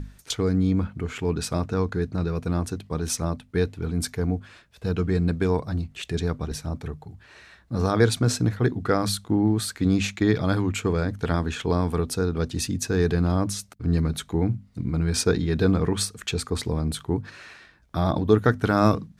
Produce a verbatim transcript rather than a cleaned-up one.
Střelením došlo desátého května devatenáct set padesát pět. Vilinskému v té době nebylo ani padesát čtyři roku. Na závěr jsme si nechali ukázku z knížky Anny Hulčové, která vyšla v roce dva tisíce jedenáct v Německu. Jmenuje se Jeden Rus v Československu. A autorka, která